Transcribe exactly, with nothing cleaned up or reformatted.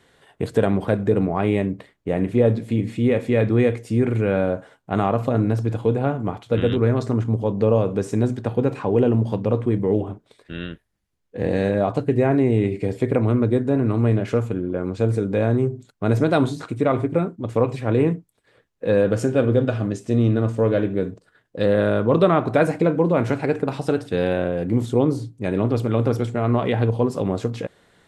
يخترع مخدر معين. يعني في أد... في في في ادويه كتير آه، انا اعرفها ان الناس بتاخدها محطوطه جدول، امم. وهي اصلا مش مخدرات، بس الناس بتاخدها تحولها لمخدرات ويبيعوها. امم. آه، اعتقد يعني كانت فكره مهمه جدا ان هم يناقشوها في المسلسل ده يعني. وانا سمعت عن مسلسل كتير على فكره، ما اتفرجتش عليه. آه، بس انت بجد حمستني ان انا اتفرج عليه بجد. آه، برضه انا كنت عايز احكي لك برضه عن شويه حاجات كده حصلت في جيم اوف ثرونز. يعني لو انت ما سمعت- لو انت ما سمعتش عنه اي حاجه خالص او ما شفتش